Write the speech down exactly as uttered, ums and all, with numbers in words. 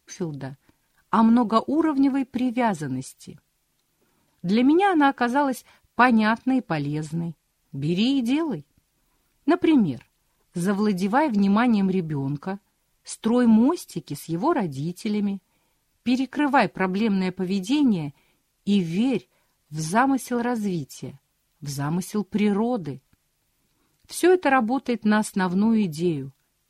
Уотфилда о многоуровневой привязанности. Для меня она оказалась понятной и полезной. Бери и делай. Например, завладевай вниманием ребенка, строй мостики с его родителями, перекрывай проблемное поведение и верь в замысел развития, в замысел природы. Все это работает на основную идею